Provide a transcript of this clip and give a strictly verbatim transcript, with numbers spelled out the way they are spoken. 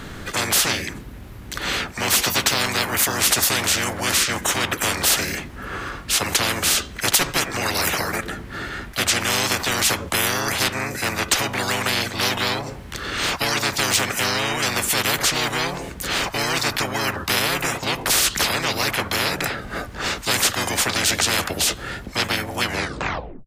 Unsee. Most of the time that refers to things you wish you could unsee. Sometimes it's a bit more lighthearted. Did you know that there's a bear hidden in the Toblerone logo? Or that there's an arrow in the FedEx logo? Or that the word bed looks kind of like a bed? Thanks, Google, for these examples. Maybe we won't.